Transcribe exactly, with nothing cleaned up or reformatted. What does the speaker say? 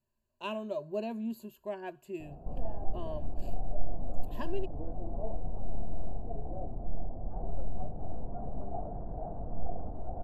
I don't know, whatever you subscribe to. Um, how many?